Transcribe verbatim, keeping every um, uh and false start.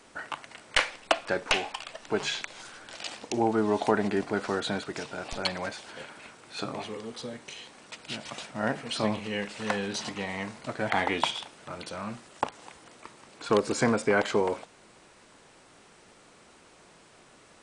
Deadpool, which we'll be recording gameplay for as soon as we get that. But anyways, so that's what it looks like. Yeah. All right. First so, thing here is the game. Okay. Packaged on its own. So it's the same as the actual